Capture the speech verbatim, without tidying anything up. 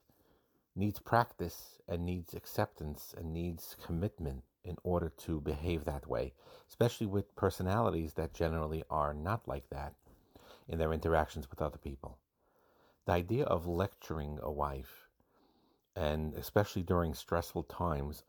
needs practice and needs acceptance and needs commitment in order to behave that way, especially with personalities that generally are not like that in their interactions with other people. The idea of lecturing a wife, and especially during stressful times,